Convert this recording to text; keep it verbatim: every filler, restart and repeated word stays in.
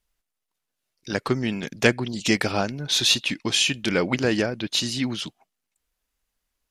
La commune d'Agounie Guegrane se situe au sud de la wilaya de Tizi Ouzou.